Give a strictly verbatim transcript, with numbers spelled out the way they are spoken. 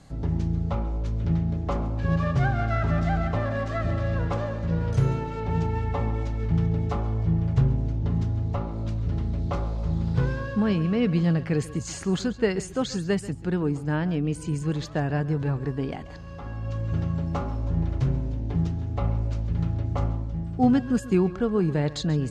Moje ime je Biljana Krstić. Slušate sto šezdeset prvo izdanje emisije Izvorišta Radio Beograda jedan. Umetnost je upravo i večna